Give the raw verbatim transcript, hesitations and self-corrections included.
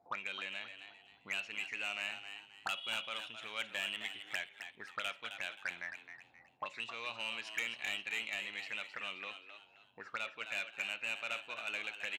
पंगल लेना है, यहाँ से नीचे जाना है, आपको यहाँ पर ऑप्शन शो होगा डायनेमिक इफेक्ट, इस पर आपको टैप करना है। ऑप्शन शो होगा home screen entering animation after unlock, इस पर आपको टैप करना है। तो यहाँ पर आपको अलग अलग तरीके